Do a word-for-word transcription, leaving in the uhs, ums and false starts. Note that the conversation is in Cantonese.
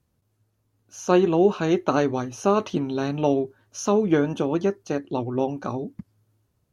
細佬喺大圍沙田嶺路收養左一隻流浪狗